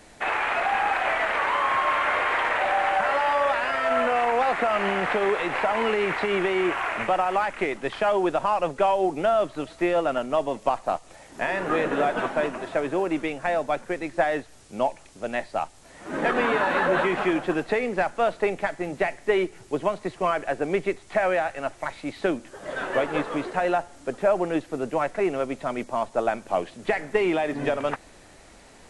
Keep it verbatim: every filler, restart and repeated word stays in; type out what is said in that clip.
Welcome to It's Only T V, but I Like It, the show with a heart of gold, nerves of steel and a knob of butter. And we're delighted to say that the show is already being hailed by critics as not Vanessa. Let me uh, introduce you to the teams. Our first team captain, Jack D, was once described as a midget terrier in a flashy suit. Great news for his tailor, but terrible news for the dry cleaner every time he passed a lamppost. Jack D, ladies and gentlemen.